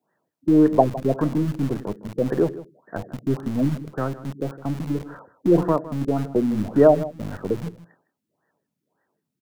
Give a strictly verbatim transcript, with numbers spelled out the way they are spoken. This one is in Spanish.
que va a ser la continuación del podcast anterior. Así que si no han escuchado el podcast anterior, porfa, pidan el inicial en las orejas